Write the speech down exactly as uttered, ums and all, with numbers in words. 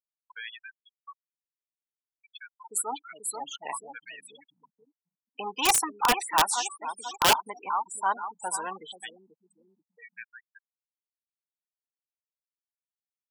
In diesem Podcast spreche ich auch mit interessanten Persönlichkeiten.